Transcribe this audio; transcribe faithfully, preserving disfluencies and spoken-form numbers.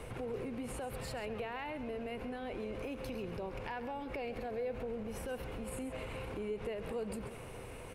pour Ubisoft Shanghai, mais maintenant il écrit. Donc avant, quand il travaillait pour Ubisoft ici, il était producteur.